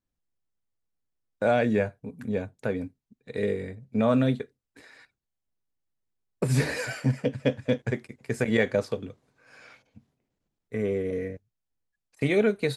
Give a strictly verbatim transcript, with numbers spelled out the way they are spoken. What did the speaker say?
Ah, ya, ya, está bien. Eh, no, no, yo. Que, que seguía acá solo. Eh, sí, yo creo que